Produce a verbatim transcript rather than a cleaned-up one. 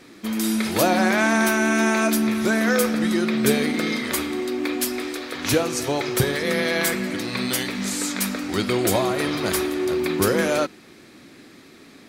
Let there be a day just for picnics with the wine and bread.